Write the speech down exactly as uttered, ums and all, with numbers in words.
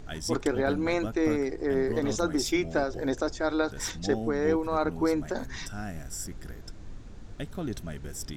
porque realmente eh, en estas visitas, en estas charlas, se puede uno dar cuenta